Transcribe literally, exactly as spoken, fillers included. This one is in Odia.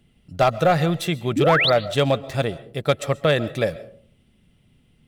ଦାଦ୍ରା ହେଉଛି ଗୁଜରାଟ ରାଜ୍ୟ ମଧ୍ୟରେ ଏକ ଛୋଟ ଏନକ୍ଲେଭ ।